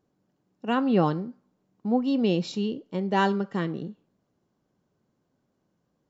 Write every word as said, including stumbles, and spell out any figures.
Ramyeon Mugi Meshi and Dal Makhani